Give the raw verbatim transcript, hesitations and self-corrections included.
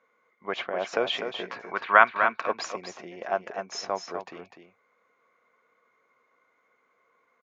which were associated with rampant obscenity and insobriety.